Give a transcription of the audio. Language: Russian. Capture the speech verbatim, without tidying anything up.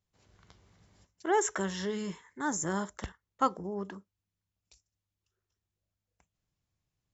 расскажи на завтра погоду